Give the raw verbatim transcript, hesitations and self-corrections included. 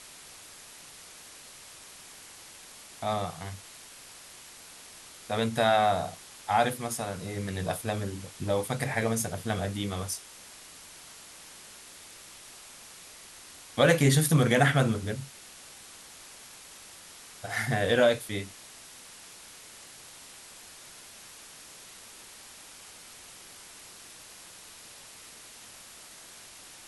اه اه. طب انت عارف مثلا ايه من الافلام اللي لو فاكر حاجه، مثلا افلام قديمه مثلا؟ بقول لك ايه، شفت مرجان احمد مرجان؟ ايه رايك فيه؟